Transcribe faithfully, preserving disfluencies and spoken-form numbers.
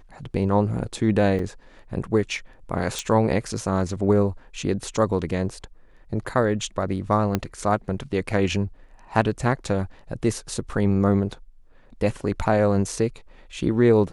had been on her two days, and which, by a strong exercise of will, she had struggled against, encouraged by the violent excitement of the occasion, had attacked her at this supreme moment. Deathly pale and sick, she reeled